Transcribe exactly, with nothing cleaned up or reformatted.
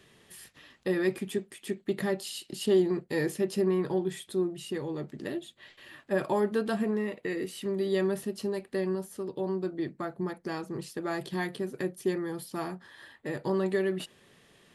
E, ve küçük küçük birkaç şeyin e, seçeneğin oluştuğu bir şey olabilir. E, orada da hani e, şimdi yeme seçenekleri nasıl onu da bir bakmak lazım. İşte belki herkes et yemiyorsa e, ona göre bir